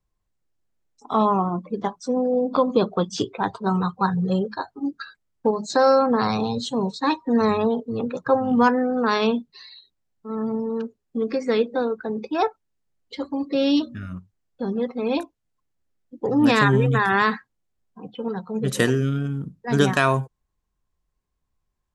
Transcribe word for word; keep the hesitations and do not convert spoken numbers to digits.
Ờ, thì đặc trưng công việc của chị là thường là quản lý các hồ sơ này, sổ sách này, những cái Ừ. công văn này, ừm, những cái giấy tờ cần thiết cho công ty, Ờ. kiểu như thế. Cũng Nói nhàn đấy chung như, mà. Nói chung là công việc như thế là lương nhàn. cao không?